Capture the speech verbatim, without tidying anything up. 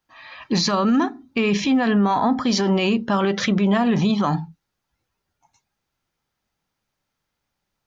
Zom est finalement emprisonné par le tribunal vivant.